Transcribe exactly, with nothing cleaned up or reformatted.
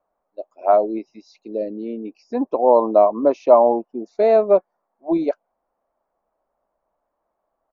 Neqhawi tiseklanin ggtent ɣur-neɣ, maca ur tufiḍ wiyaḍ.